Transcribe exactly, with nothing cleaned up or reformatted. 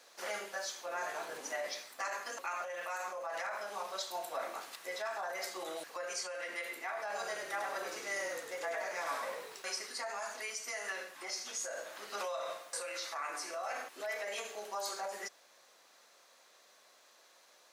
Reutat școlare la hârțești, dar când a prelevat proba de apă, nu a fost conformă. Degeaba restul condițiilor le îndeplineau, dar nu îndeplineau condițiile de calitate a apei. Instituția noastră este deschisă tuturor solicitanților. Noi venim cu consultații de